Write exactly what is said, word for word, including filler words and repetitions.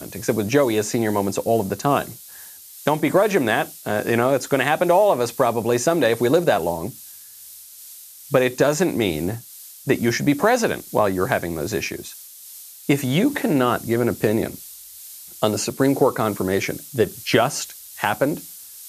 Except with Joe, he has senior moments all of the time. Don't begrudge him that. Uh, you know, it's going to happen to all of us probably someday if we live that long. But it doesn't mean that you should be president while you're having those issues. If you cannot give an opinion on the Supreme Court confirmation that just happened,